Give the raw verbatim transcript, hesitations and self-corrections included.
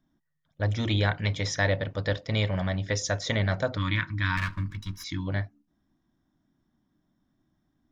La giuria, necessaria per poter tenere una manifestazione natatoria, gara, competizione.